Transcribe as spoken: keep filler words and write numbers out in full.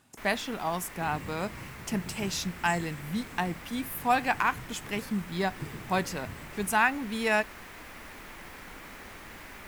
Special-Ausgabe Temptation Island V I P Folge acht besprechen wir heute. Ich würde sagen, wir